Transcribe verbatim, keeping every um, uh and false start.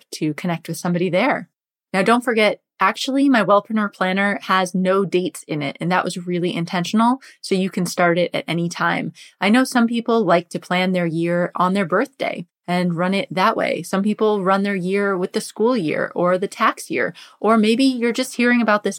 to connect with somebody there. Now, don't forget, actually, my Wellpreneur Planner has no dates in it, and that was really intentional, so you can start it at any time. I know some people like to plan their year on their birthday and run it that way. Some people run their year with the school year or the tax year, or maybe you're just hearing about this